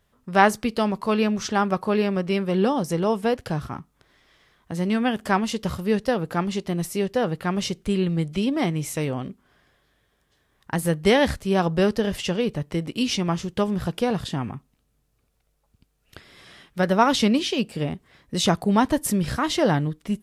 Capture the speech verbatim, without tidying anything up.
ואז פתאום הכל יהיה מושלם והכל יהיה מדהים, ולא, זה לא עובד ככה. אז אני אומרת, כמה שתחווי יותר, וכמה שתנסי יותר, וכמה שתלמדי מהניסיון, אז הדרך תהיה הרבה יותר אפשרית, את תדעי שמשהו טוב מחכה לך שמה. והדבר השני שיקרה, זה שעקומת הצמיחה שלנו